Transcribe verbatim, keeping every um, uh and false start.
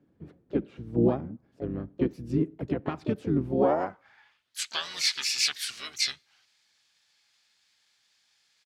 que tu vois, seulement. Que tu dis que parce que tu le vois, tu penses que c'est ça que tu veux, tu sais.